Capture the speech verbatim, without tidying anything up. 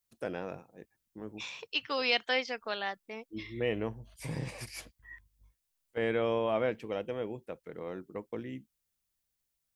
gusta nada. Ay, no me gusta. Y cubierto de chocolate. Menos. Pero, a ver, el chocolate me gusta, pero el brócoli